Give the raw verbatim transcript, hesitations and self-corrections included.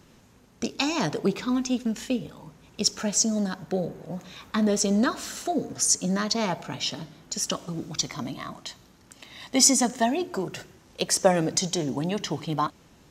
The air that we can't even feel is pressing on that ball, and there's enough force in that air pressure to stop the water coming out. This is a very good experiment to do when you're talking about